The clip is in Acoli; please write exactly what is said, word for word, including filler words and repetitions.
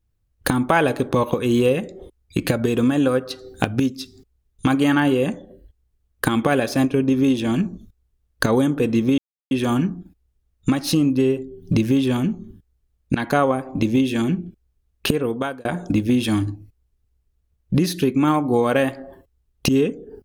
Kampala kipoko iye i kabedo me loc abic ma gin aye Kampala Central Division, Kawempe Division, Makindye Division, Nakawa Division, ki Rubaga Division. District ma ogure tye